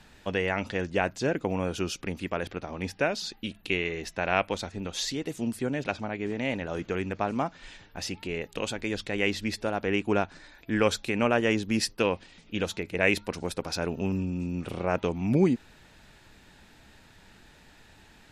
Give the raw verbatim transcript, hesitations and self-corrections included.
de Ángel Judger como uno de sus principales protagonistas y que estará pues haciendo siete funciones la semana que viene en el Auditorio de Palma, así que todos aquellos que hayáis visto la película, los que no la hayáis visto y los que queráis por supuesto pasar un rato muy